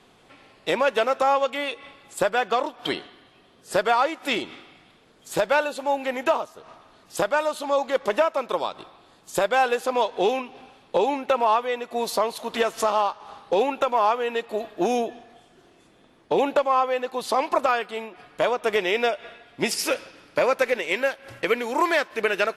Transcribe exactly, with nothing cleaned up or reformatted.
එම ජනතාවගේ සැබෑ ගරුත්වය, සැබෑ අයිතීන්, සැබෑ ලෙසම ඔවුන්ගේ නිදහස, සැබෑ ලෙසම ඔවුන්ගේ ප්‍රජාතන්ත්‍රවාදී, සැබෑ ලෙසම ඔවුන් ඔවුන්ටම ආවේනික වූ සංස්කෘතිය සහ ඔවුන්ටම ආවේනික වූ ඔවුන්ටම ආවේනික වූ සම්ප්‍රදායකින් පැවතගෙන එන මිස් පැවතගෙන එන එවැනි උරුමයක් තිබෙන ජන